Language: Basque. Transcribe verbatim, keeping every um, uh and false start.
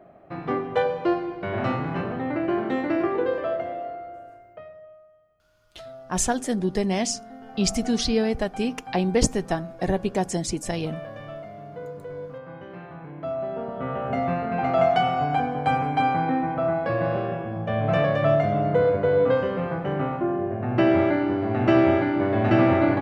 Azaltzen dutenez, instituzioetatik hainbestetan errepikatzen zitzaien.